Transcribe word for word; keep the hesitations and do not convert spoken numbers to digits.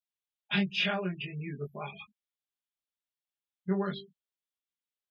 I'm challenging you to follow. There was